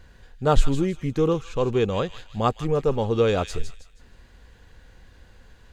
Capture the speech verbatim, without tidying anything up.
না, শুধুই পিতরঃ সর্বে নয়, মাতৃমাতা মহোদয় আছেন।